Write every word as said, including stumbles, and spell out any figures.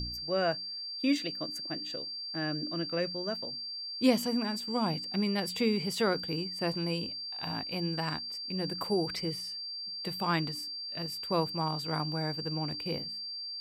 were hugely consequential um, on a global level. Yes, I think that's right. I mean, that's true historically, certainly, uh, in that, you know, the court is defined as, as twelve miles around wherever the monarch is.